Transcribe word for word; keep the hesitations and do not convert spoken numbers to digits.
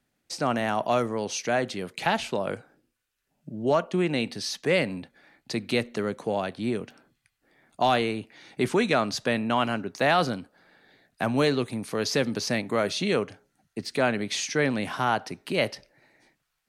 based on our overall strategy of cash flow, what do we need to spend to get the required yield? that is, if we go and spend nine hundred thousand dollars and we're looking for a seven percent gross yield, it's going to be extremely hard to get